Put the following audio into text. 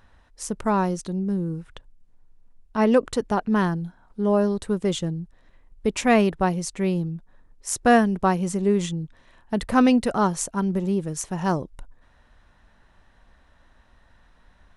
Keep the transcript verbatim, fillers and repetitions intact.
surprised and moved. I looked at that man, loyal to a vision, betrayed by his dream, spurned by his illusion, and coming to us unbelievers for help.